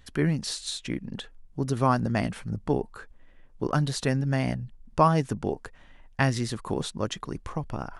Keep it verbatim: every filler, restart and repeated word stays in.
experienced student will divine the man from the book, will understand the man by the book, as is of course logically proper.